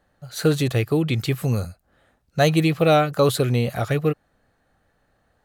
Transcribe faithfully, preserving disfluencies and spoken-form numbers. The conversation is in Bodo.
सोरजिथायखौ दिन्थिफुङो, नायगिरिफोरा गावसोरनि आखाइफोरखौ